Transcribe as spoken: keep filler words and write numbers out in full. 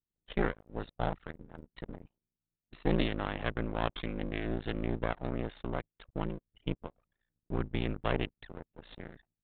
Kira was offering them to me. Cindy and I had been watching the news and knew that only a select twenty people would be invited to it this year.